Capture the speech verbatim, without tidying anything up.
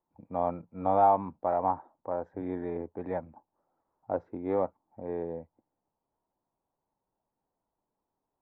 no, no daban para más, para seguir eh, peleando. Así que bueno, eh,